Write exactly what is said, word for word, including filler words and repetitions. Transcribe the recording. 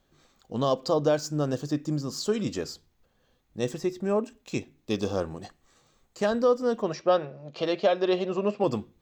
Ona aptal dersinden nefret ettiğimizi nasıl söyleyeceğiz? Nefret etmiyorduk ki, dedi Hermione. Kendi adına konuş, ben kelekerleri henüz unutmadım.